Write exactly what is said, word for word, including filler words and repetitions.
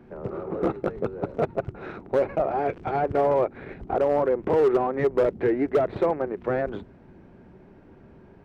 Now, what do you think of that? Well, I, I know I don't want to impose on you, but uh, you got so many friends